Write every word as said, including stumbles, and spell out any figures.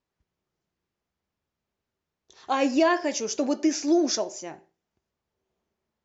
А я хочу чтобы ты слушался